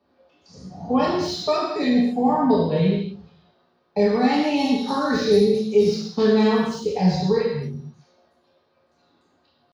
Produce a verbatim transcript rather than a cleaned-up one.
When spoken formally, Iranian Persian is pronounced as written.